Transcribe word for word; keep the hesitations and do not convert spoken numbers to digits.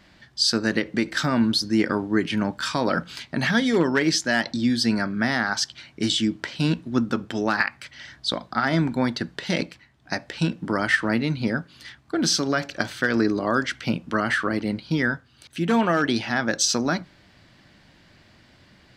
so that it becomes the original color. And how you erase that using a mask is you paint with the black. So I am going to pick a paintbrush right in here. I'm going to select a fairly large paintbrush right in here. If you don't already have it, select